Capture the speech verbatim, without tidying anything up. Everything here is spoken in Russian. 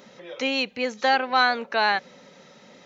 ты пиздарванка